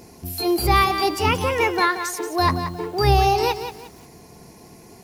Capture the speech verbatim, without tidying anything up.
Since I've a Jack in the Box, what will it